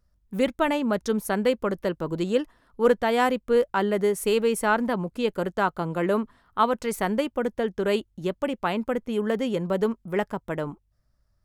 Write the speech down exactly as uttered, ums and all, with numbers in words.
விற்பனை மற்றும் சந்தைப்படுத்தல் பகுதியில், ஒரு தயாரிப்பு அல்லது சேவை சார்ந்த முக்கிய கருத்தாக்கங்களும், அவற்றை சந்தைப்படுத்தல் துறை எப்படிப் பயன்படுத்தியுள்ளது என்பதும் விளக்கப்படும்.